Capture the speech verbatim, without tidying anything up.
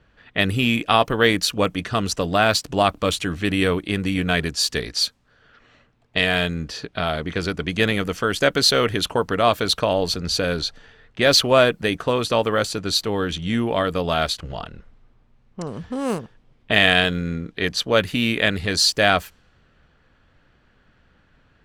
and he operates what becomes the last Blockbuster Video in the United States. And uh, because at the beginning of the first episode, his corporate office calls and says, guess what? They closed all the rest of the stores. You are the last one. Mm-hmm. And it's what he and his staff